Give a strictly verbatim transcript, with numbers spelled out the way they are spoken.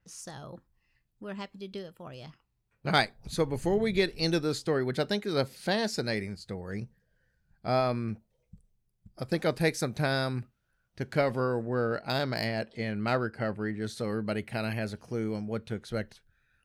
So we're happy to do it for you. All right. So before we get into this story, which I think is a fascinating story, um, I think I'll take some time to cover where I'm at in my recovery, just so everybody kind of has a clue on what to expect